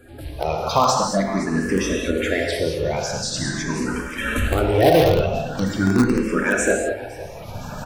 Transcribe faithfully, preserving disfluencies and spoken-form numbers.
uh, cost-effective and efficient for the transfer of your assets to your children. On the other hand, if you're looking for asset